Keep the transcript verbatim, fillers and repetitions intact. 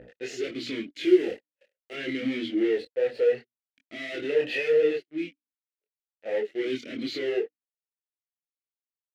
This is episode two. I'm your host, Will Spencer. Uh, no Jared this week uh, for this episode.